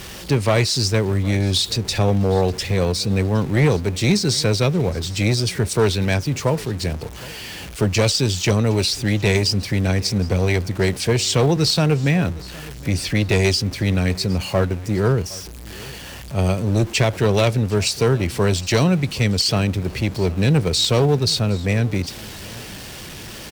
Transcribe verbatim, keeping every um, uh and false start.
devices that were used to tell moral tales, and they weren't real. But Jesus says otherwise. Jesus refers in Matthew twelve, for example, for just as Jonah was three days and three nights in the belly of the great fish, so will the Son of Man be three days and three nights in the heart of the earth. Uh, Luke chapter eleven, verse thirty, for as Jonah became a sign to the people of Nineveh, so will the Son of Man be